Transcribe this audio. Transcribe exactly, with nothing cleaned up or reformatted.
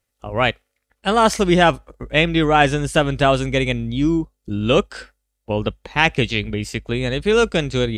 Alright. And lastly, we have A M D Ryzen seven thousand getting a new look. Well, the packaging basically. And if you look into it,